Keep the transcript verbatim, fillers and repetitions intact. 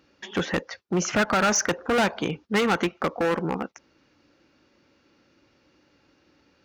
kohustused, mis väga rasked polegi, näivad ikka koormavad.